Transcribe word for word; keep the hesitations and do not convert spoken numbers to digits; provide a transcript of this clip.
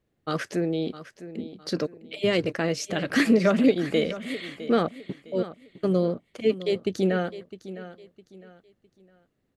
まあ、普通に、ちょっと エーアイ で返したら感じ悪いんで、まあ、こうその定型的な